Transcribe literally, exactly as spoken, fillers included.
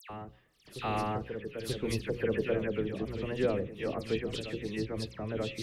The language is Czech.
a to jsou místa, které by tady nebyly, že jsme to nedělali. Jo, a to, že prostě ty lidi zaměstnáme další